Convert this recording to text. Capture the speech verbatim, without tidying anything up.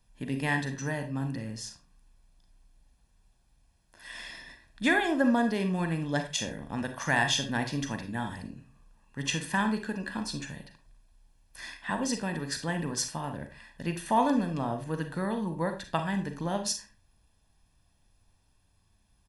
He began to dread Mondays. During the Monday morning lecture on the crash of nineteen twenty-nine, Richard found he couldn't concentrate. How was he going to explain to his father that he'd fallen in love with a girl who worked behind the gloves?